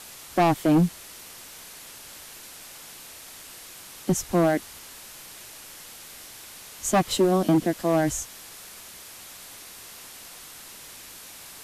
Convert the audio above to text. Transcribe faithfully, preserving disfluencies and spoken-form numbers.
Bathing. Sport. Sexual intercourse.